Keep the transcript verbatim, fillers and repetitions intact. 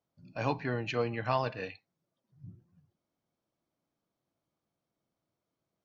I hope you're enjoying your holiday.